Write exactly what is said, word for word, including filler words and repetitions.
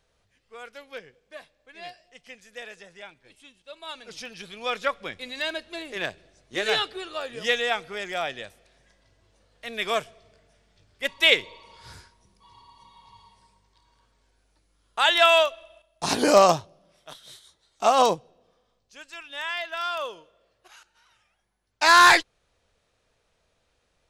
Gördün mü? Be, bu ne? İkinci derecesi yankı. Üçüncü de maminin. Üçüncüsünü görecek mi? İni ne etmeli? İne. Yine yankı vergi ailesi. Yine yankı vergi ailesi. İni gör. Gitti. Alo. Alo. Oh. Çocuk ne alo? Ay.